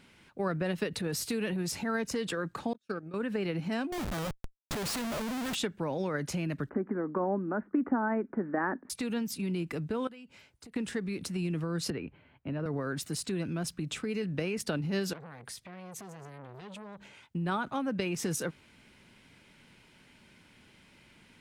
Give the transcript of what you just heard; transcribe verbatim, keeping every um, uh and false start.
or a benefit to a student whose heritage or culture motivated him or her to assume a leadership role or attain a particular goal must be tied to that student's unique ability to contribute to the university. In other words, the student must be treated based on his or her experiences as an individual, not on the basis of